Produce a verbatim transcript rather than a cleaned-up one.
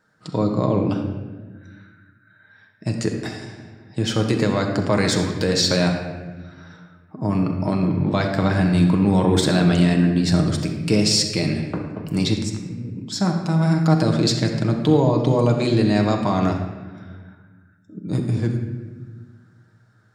Voiko olla? Että jos olet itse vaikka parisuhteessa ja on, on vaikka vähän niin kuin nuoruuselämä jäänyt niin sanotusti kesken, niin sitten saattaa vähän kateus iskeä, että no tuo tuolla villinä ja vapaana hy- hy-